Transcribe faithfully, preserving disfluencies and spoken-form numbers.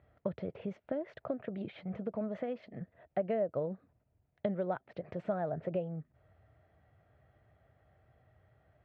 uttered his first contribution to the conversation, a gurgle, and relapsed into silence again.